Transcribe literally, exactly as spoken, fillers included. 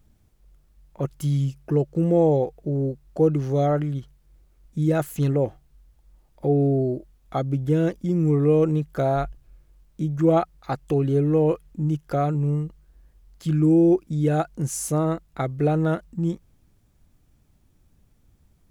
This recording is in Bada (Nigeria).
Oti kloku mo u Cote d'Ivoire i afin lo, o Abidjan i ŋo lo nika i jua atolier lo nika nu kilo ya nsan ablana ni.